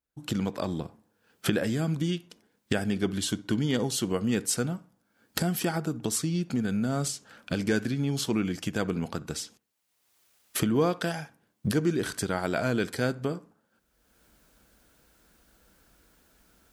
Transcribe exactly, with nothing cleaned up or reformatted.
كلمة الله. في الأيام ديك يعني قبل ستمية أو سبعمية سنة كان في عدد بسيط من الناس القادرين يوصلوا للكتاب المقدس. في الواقع قبل اختراع الآلة الكاتبة